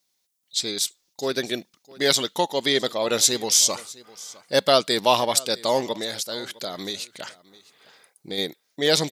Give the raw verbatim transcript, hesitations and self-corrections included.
Siis kuitenkin mies oli koko viime kauden sivussa. Epäiltiin vahvasti, että onko miehestä yhtään mihkään. Niin mies on